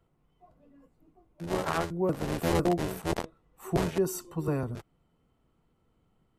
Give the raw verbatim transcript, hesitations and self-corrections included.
Água, água, dragão, fuja se puder.